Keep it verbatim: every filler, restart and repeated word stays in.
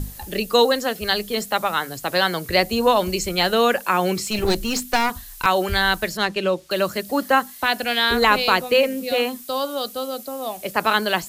Rick Owens al final, ¿quién está pagando? Está pagando a un creativo, a un diseñador, a un siluetista, a una persona que lo, que lo ejecuta. Patronaje, la patente. Todo, todo, todo. Está pagando las,